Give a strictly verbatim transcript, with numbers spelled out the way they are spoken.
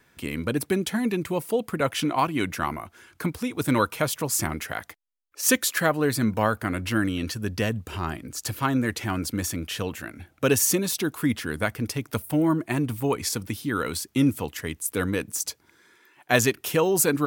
game, but it's been turned into a full-production audio drama, complete with an orchestral soundtrack. Six travelers embark on a journey into the Dead Pines to find their town's missing children, but a sinister creature that can take the form and voice of the heroes infiltrates their midst. As it kills and